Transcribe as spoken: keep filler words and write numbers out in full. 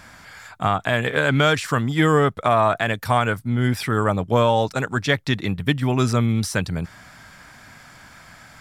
Uh, and it emerged from Europe uh, and it kind of moved through around the world and it rejected individualism, sentiment.